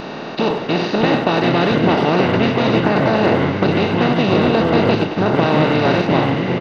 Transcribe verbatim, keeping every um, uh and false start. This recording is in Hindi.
तो इसमें पारिवारिक माहौल भी कोई दिखाता है, पर एक टाइम तो ये भी लगता है कि इतना पारिवारिक माहौल